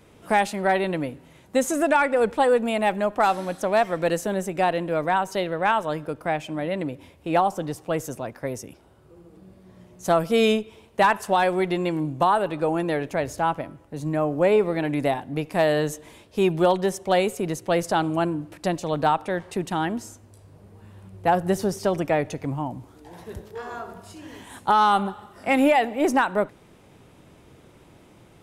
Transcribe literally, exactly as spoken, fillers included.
crashing right into me. This is the dog that would play with me and have no problem whatsoever, but as soon as he got into a state of arousal, he'd go crashing right into me. He also displaces like crazy. So he, that's why we didn't even bother to go in there to try to stop him. There's no way we're going to do that, because he will displace. He displaced on one potential adopter two times. That, this was still the guy who took him home. Oh, um, and he had, he's not broken.